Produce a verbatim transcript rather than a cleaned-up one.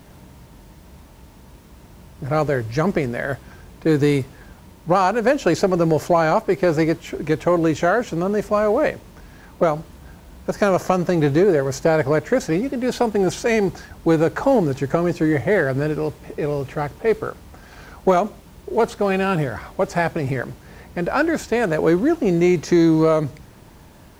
How they're jumping there to the rod. Eventually some of them will fly off because they get, get totally charged and then they fly away. Well, that's kind of a fun thing to do there with static electricity. You can do something the same with a comb that you're combing through your hair, and then it'll, it'll attract paper. Well, what's going on here? What's happening here? And to understand that, we really need to um,